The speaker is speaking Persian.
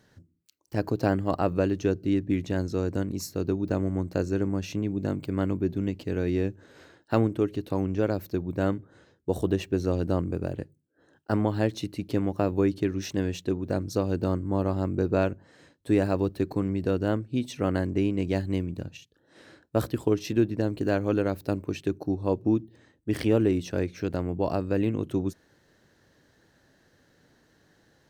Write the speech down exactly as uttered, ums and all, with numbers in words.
تک و تنها اول جاده بیرجند زاهدان ایستاده بودم و منتظر ماشینی بودم که منو بدون کرایه همونطور که تا اونجا رفته بودم با خودش به زاهدان ببره. اما هرچی تیکه مقوایی که روش نوشته بودم زاهدان ما را هم ببر توی هوا تکون میدادم هیچ راننده‌ای نگه نمی داشت. وقتی خورشید رو دیدم که در حال رفتن پشت کوه ها بود بی خیال هیچ‌هایک شدم و با اولین اتوبوس